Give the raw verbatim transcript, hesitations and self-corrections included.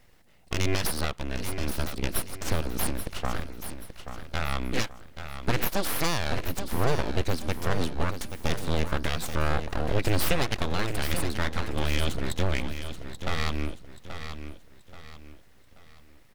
and he messes up, and then he stuff gets killed at the scene of the crime. Um, but it's still sad, it's brutal, because McDermott has worked faithfully for Gus for, we can assume, I think, a long time, he seems very comfortable, he knows what he's doing. Um,